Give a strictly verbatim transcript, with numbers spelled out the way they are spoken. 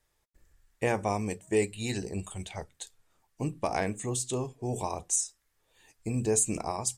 Er war mit Vergil in Kontakt und beeinflusste Horaz in dessen Ars